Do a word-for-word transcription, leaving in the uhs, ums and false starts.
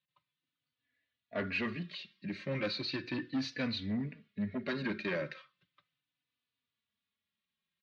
À Gjovik, il fonde la société Eastlands Moon, une compagnie de théâtre.